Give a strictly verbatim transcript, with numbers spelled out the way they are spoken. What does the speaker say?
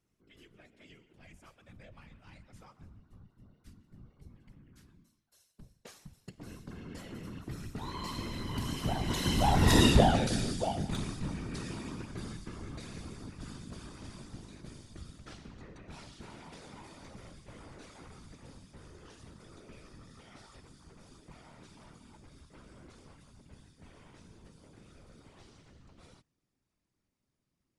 Can you play, can you play something that they might like or something?